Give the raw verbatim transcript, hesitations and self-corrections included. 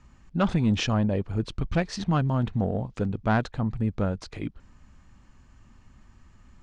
Nothing in shy neighbourhoods perplexes my mind more than the bad company birds keep.